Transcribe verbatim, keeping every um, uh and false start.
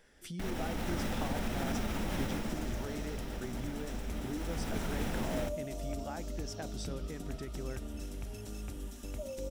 If you like this podcast, would you please rate it, review it, leave us a great comment, and if you like this episode in particular,